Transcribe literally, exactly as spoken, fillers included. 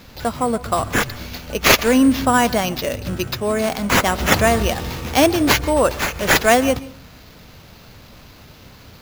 the Holocaust, extreme fire danger in Victoria and South Australia, and in sports, Australia